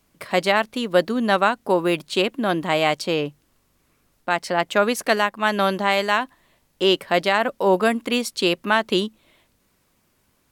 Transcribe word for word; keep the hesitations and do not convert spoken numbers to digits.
એક હજારથી વધુ નવા કોવિડ ચેપ નોંધાયા છે. પાછલા ચોવીસ કલાકમાં નોંધાયેલા એક હજાર ઓગણત્રીસ ચેપમાંથી